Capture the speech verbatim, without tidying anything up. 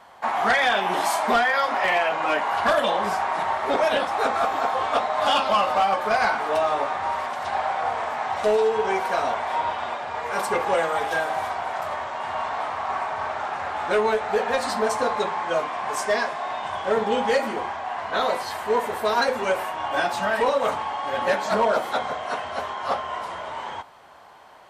Grand Slam and the Colonels win it. How about that? Wow. Holy cow. That's a good player right there. Went, that just messed up the, the, the stat Aaron Blue gave you. Now it's four for five with That's right. Fuller. It's north.